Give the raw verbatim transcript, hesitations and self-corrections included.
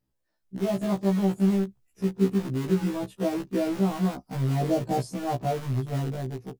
Diğer taraftan da Okan'ın çok kötü gidiyordu. Bir maç galip geldi ama hani Werder karşısında atar mıyız? Werder de çok